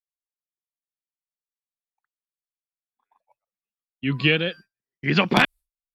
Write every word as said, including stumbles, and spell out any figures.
You get it? He's a